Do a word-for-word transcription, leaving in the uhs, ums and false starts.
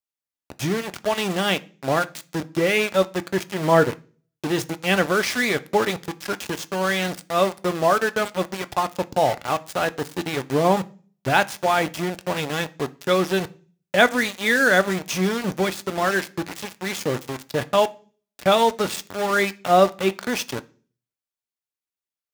June twenty-ninth marks the Day of the Christian Martyr. It is the anniversary, according to church historians, of the martyrdom of the Apostle Paul outside the city of Rome. That's why June twenty-ninth was chosen. Every year, every June, Voice of the Martyrs produces resources to help tell the story of a Christian.